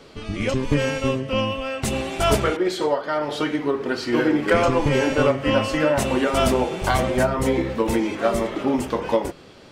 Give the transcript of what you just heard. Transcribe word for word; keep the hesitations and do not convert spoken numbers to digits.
Yo quiero todo el mundo. Con permiso, acá no soy Kiko el presidente. Dominicano, mi gente latina, sigan apoyando a Miami Dominicano punto com.